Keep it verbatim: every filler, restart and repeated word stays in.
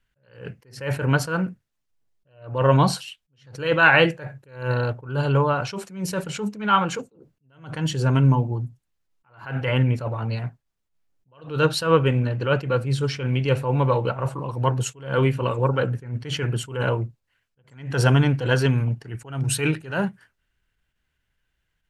تسافر مثلا بره مصر، مش هتلاقي بقى عيلتك آه، كلها اللي هو شفت مين سافر، شفت مين عمل، شوف. ده ما كانش زمان موجود على حد علمي طبعا يعني. برضو ده بسبب ان دلوقتي بقى فيه سوشيال ميديا، فهم بقوا بيعرفوا الاخبار بسهولة قوي، فالاخبار بقت بتنتشر بسهولة قوي. لكن انت زمان انت لازم تليفون ابو سلك كده.